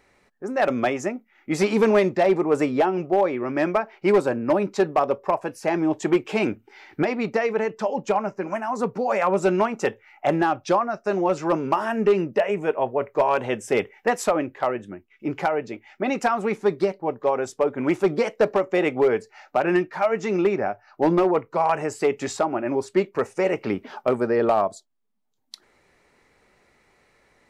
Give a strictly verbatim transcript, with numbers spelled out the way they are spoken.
Isn't that amazing? You see, even when David was a young boy, remember, he was anointed by the prophet Samuel to be king. Maybe David had told Jonathan, when I was a boy, I was anointed. And now Jonathan was reminding David of what God had said. That's so encouraging. encouraging. Many times we forget what God has spoken. We forget the prophetic words. But an encouraging leader will know what God has said to someone and will speak prophetically over their lives.